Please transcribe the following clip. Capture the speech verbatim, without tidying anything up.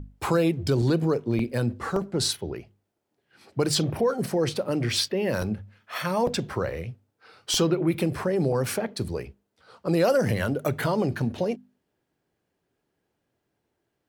prayed deliberately and purposefully. But it's important for us to understand how to pray so that we can pray more effectively. On the other hand, a common complaint